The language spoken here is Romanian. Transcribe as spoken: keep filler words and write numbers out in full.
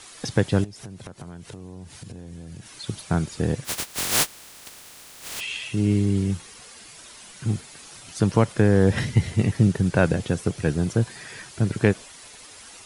specialist în tratamentul de substanțe și sunt foarte încântat de această prezență, pentru că